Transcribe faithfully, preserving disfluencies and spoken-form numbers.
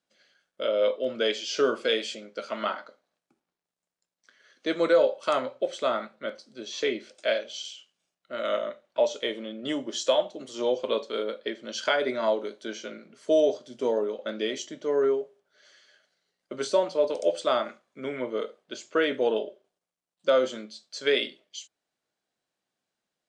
uh, om deze surfacing te gaan maken. Dit model gaan we opslaan met de save as uh, als even een nieuw bestand om te zorgen dat we even een scheiding houden tussen de vorige tutorial en deze tutorial. Het bestand wat we opslaan noemen we de spraybottle duizend twee